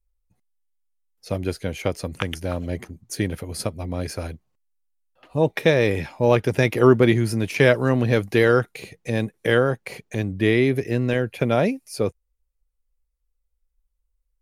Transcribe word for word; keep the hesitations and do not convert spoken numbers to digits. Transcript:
So I'm just going to shut some things down, making seeing if it was something on my side. Okay. I'd like to thank everybody who's in the chat room. We have Derek and Eric and Dave in there tonight. So